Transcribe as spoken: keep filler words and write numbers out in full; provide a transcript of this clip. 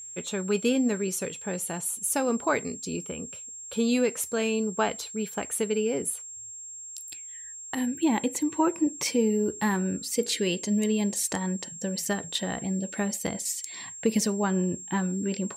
or within the research process so important, do you think? Can you explain what reflexivity is? Um, yeah, it's important to um, situate and really understand the researcher in the process because of one um, really important